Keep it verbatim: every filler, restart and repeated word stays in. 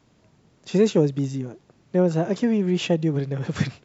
she said she was busy what then I was like okay we reschedule but it never happen